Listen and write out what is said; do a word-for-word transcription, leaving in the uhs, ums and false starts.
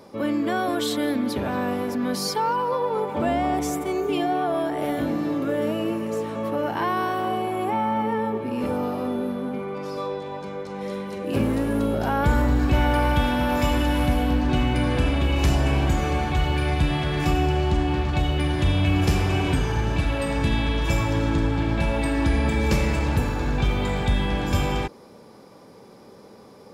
When oceans rise, my soul will rest in your embrace, for I am yours. You are mine.